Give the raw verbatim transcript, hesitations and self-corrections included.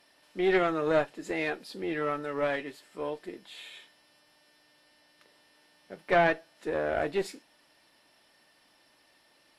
Meter on the left is amps, meter on the right is voltage. I've got, uh, I just